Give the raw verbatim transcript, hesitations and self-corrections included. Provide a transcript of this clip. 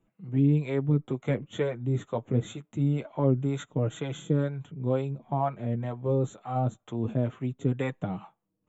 Being able to capture this complexity, all these conversations going on enables us to have richer data.